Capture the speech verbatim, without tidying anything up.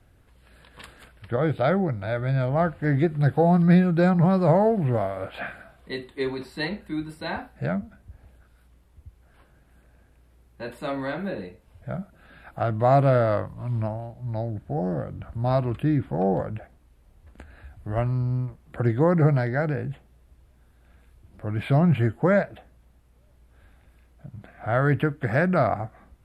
Joyce, I wouldn't have any luck getting the cornmeal down where the holes was. It it would sink through the sap? Yeah. That's some remedy. Yeah. I bought a, an old Ford, Model T Ford. Run pretty good when I got it. Pretty soon she quit. And Harry took the head off.